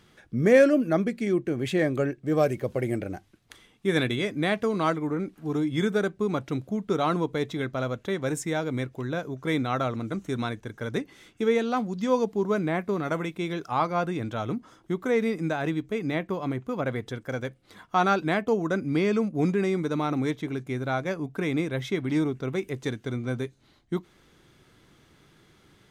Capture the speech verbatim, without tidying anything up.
மேலும் நம்பிக்கையூட்டும் விஷயங்கள் விவாதிக்கப்படுகின்றன. இதனிடையே நேட்டோ நாடுகளுடன் ஒரு இருதரப்பு மற்றும் கூட்டு ராணுவ பயிற்சிகள் பலவற்றை வரிசையாக மேற்கொள்ள உக்ரைன் நாடாளுமன்றம் தீர்மானித்திருக்கிறது. இவையெல்லாம் உத்தியோகபூர்வ நேட்டோ நடவடிக்கைகள் ஆகாது என்றாலும் யுக்ரைனின் இந்த அறிவிப்பை நேட்டோ அமைப்பு வரவேற்றிருக்கிறது. ஆனால் நேட்டோவுடன் மேலும் ஒன்றிணையும் விதமான முயற்சிகளுக்கு எதிராக உக்ரைனை ரஷ்ய வெளியுறவுத்துறை எச்சரித்திருந்தது.